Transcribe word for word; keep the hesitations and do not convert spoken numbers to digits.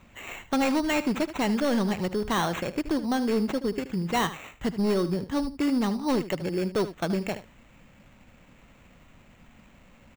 Và ngày hôm nay thì chắc chắn rồi, Hồng Hạnh và Thu Thảo sẽ tiếp tục mang đến cho quý vị thính giả thật nhiều những thông tin nóng hổi cập nhật liên tục. Và bên cạnh